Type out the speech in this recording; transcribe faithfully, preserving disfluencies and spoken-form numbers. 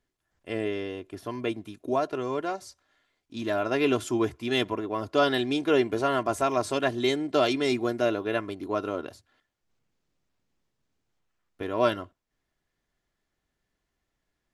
eh, que son veinticuatro horas, y la verdad que lo subestimé, porque cuando estaba en el micro y empezaron a pasar las horas lento, ahí me di cuenta de lo que eran veinticuatro horas. Pero bueno,